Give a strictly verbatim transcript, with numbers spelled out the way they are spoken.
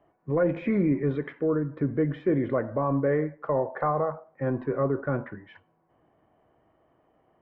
Lychee is exported to big cities like Bombay, Kolkata, and to other countries.